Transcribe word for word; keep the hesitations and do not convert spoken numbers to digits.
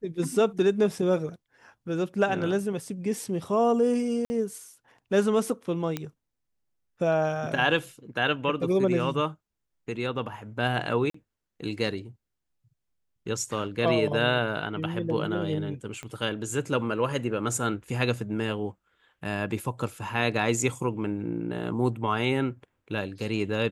بالظبط، لقيت نفسي بغرق. بالظبط، لا انا آه. لازم اسيب جسمي خالص، لازم اثق في الميه. انت فكانت عارف انت عارف برضو في تجربه لذيذه. رياضة في رياضة بحبها قوي، الجري. يا اسطى الجري ده اه، انا جميله بحبه، جميله انا يعني جميله. انت مش متخيل، بالذات لما الواحد يبقى مثلا في حاجة في دماغه، آه بيفكر في حاجة، عايز يخرج من آه، مود معين. لا الجري ده